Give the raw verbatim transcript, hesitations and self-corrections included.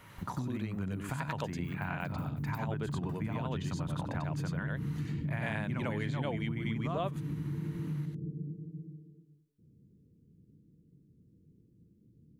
including the new faculty at uh, Talbot School of Theology, sometimes called Talbot Seminary. And, you know, as you know, we, we, we love...